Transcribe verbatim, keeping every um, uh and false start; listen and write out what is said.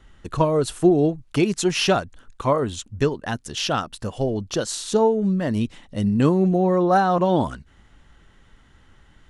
The car is full, gates are shut. Cars built at the shops to hold just so many and no more allowed on.